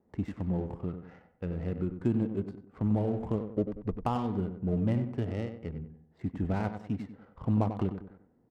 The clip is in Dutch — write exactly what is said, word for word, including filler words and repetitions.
vermogen uh, hebben, kunnen het vermogen op bepaalde momenten hè, en situaties gemakkelijk